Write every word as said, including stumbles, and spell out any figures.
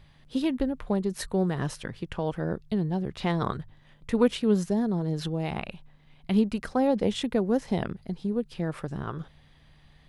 He had been appointed schoolmaster, he told her, in another town, to which he was then on his way, and he declared they should go with him, and he would care for them.